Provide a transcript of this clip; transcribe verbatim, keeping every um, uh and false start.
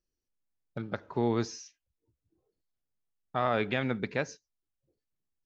البكوس. اه، جاي من البكاس.